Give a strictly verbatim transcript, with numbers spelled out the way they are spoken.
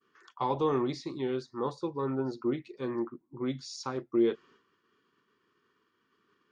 Although in recent years most of London's Greek and Greek Cypriot